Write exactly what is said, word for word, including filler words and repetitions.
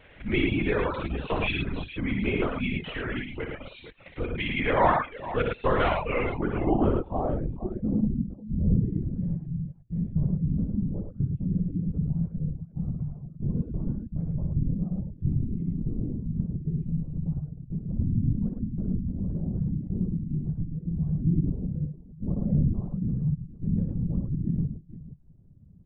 Maybe there are some assumptions to be made on media security equipment, but maybe there aren't. Let's start out, though, with a rule at a time.